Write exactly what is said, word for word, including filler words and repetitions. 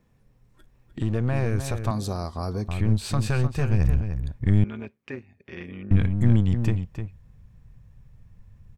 Il aimait certains arts avec une sincérité réelle, une honnêteté et une humilité.